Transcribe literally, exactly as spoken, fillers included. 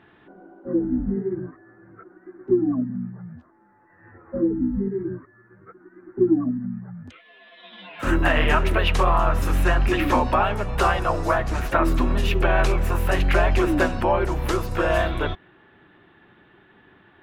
Ey, ansprechbar, es ist endlich vorbei mit deiner Wackness. Dass du mich battlest, ist echt trackless, denn boy, du wirst beendet.